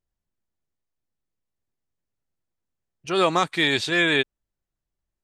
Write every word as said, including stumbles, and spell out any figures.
Yo lo más que sé